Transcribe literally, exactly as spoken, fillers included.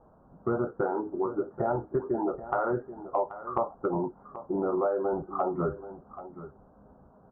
Bredesen was a township in the parish of Crofton in the Leyland Hundred.